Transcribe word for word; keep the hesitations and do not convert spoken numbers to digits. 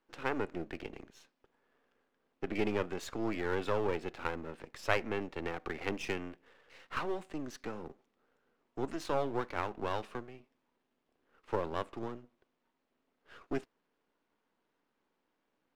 time of new beginnings. The beginning of the school year is always a time of excitement and apprehension. How will things go? Will this all work out well for me? For a loved one? With